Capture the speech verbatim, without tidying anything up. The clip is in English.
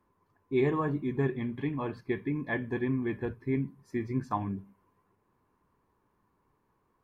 Air was either entering or escaping at the rim with a thin, sizzing sound.